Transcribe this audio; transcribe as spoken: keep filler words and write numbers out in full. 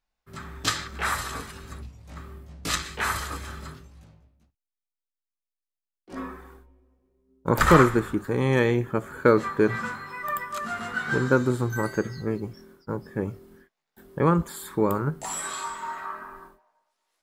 Of course defeat. I have health there. But that doesn't matter really. Okay. I want Swan.